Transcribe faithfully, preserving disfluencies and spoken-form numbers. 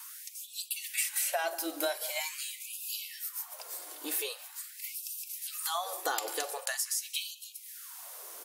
chato daquele anime. Enfim. Então tá, o que acontece é o seguinte.